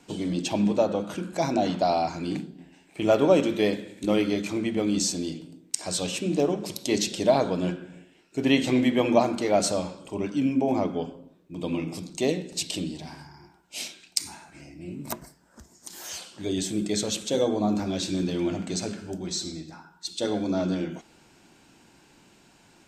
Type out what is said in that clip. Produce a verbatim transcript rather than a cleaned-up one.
죽임이 전보다 더 클까 하나이다 하니 빌라도가 이르되 너에게 경비병이 있으니 가서 힘대로 굳게 지키라 하거늘 그들이 경비병과 함께 가서 돌을 인봉하고 무덤을 굳게 지키니라. 아멘. 우리가 예수님께서 십자가 고난 당하시는 내용을 함께 살펴보고 있습니다. 십자가 고난을